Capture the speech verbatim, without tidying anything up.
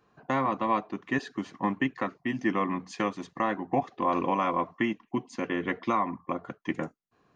Päevad avatud keskus on pikalt pildil olnud seoses praegu kohtu all oleva Priit Kutseri reklaamplakatiga.